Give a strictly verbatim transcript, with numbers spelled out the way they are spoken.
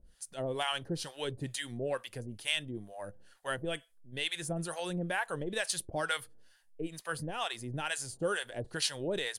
are allowing Christian Wood to do more because he can do more, where I feel like maybe the Suns are holding him back, or maybe that's just part of Ayton's personalities. He's not as assertive as Christian Wood is,